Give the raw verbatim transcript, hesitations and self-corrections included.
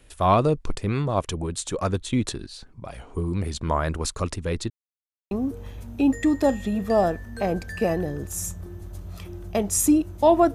His father put him afterwards to other tutors, by whom his mind was cultivated into the river and canals, and see over